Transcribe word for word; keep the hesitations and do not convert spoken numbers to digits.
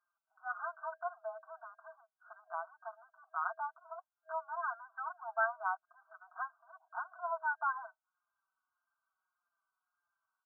यहाँ घर पर बैठे बैठे ही खरीदारी करने की बात आती है तो मैं अमेज़न मोबाइल ऐप की सुविधा से दंग रह जाता है।